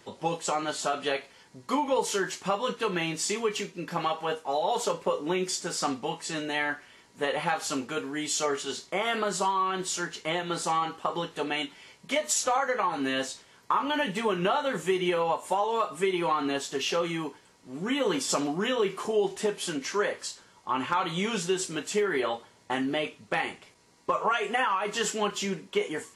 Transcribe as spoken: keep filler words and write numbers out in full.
books on the subject. Google search public domain, see what you can come up with. I'll also put links to some books in there that have some good resources. Amazon, search Amazon, public domain. Get started on this. I'm going to do another video, a follow-up video on this to show you really some really cool tips and tricks on how to use this material and make bank. But right now, I just want you to get your